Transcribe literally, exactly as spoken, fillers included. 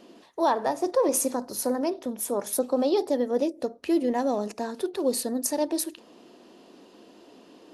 Guarda, se tu avessi fatto solamente un sorso, come io ti avevo detto più di una volta, tutto questo non sarebbe successo.